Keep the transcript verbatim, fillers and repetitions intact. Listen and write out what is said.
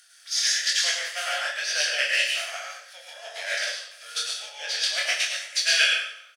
twenty-five. I said twenty-five. Okay. It's twenty twenty-two.